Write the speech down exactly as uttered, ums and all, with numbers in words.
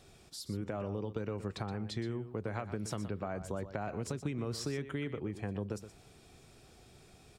smooth out a little bit over time too, where there have been some divides like that, where it's like we mostly agree, but we've handled this